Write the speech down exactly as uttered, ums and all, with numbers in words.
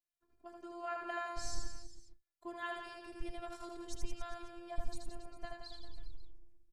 Cuando hablas con alguien que tiene baja autoestima y haces preguntas,